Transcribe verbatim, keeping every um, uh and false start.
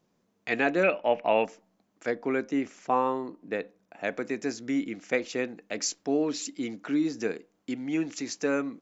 another of our faculty found that Hepatitis B infection exposure increase the immune system